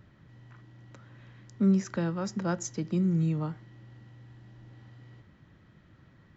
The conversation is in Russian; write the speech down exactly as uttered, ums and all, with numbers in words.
низкая ваз двадцать один нива